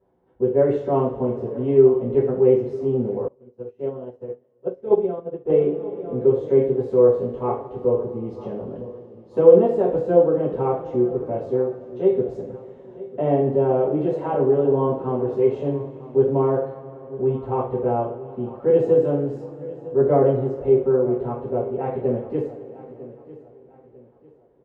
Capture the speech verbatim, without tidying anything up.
with very strong points of view and different ways of seeing the world. And so Shailen and I said, let's go beyond the debate and go straight to the source and talk to both of these gentlemen. So in this episode, we're going to talk to Professor Jacobson. And uh, we just had a really long conversation with Mark. We talked about the criticisms regarding his paper. We talked about the academic dis